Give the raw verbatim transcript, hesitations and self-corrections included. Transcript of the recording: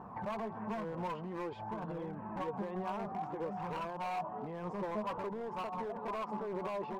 możliwość później jedzenia, z tego jest chleb, mięso. To nie jest takie proste i wydaje się